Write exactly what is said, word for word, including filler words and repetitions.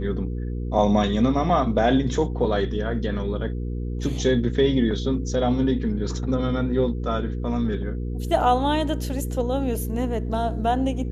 diyordum Almanya'nın, ama Berlin çok kolaydı ya genel olarak. Türkçe büfeye giriyorsun, selamünaleyküm diyorsun. Adam hemen yol tarifi falan veriyor. İşte Almanya'da turist olamıyorsun. Evet, ben ben de gittim.